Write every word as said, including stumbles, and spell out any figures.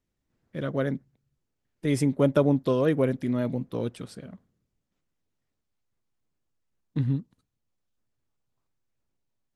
Era cuarenta y cincuenta punto dos y cuarenta y nueve punto ocho, o sea. Ujú.